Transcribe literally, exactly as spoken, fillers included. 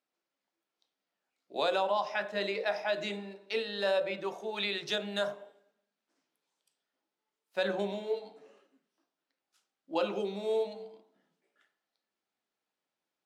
ولا راحة لأحد إلا بدخول الجنة. فالهموم والغموم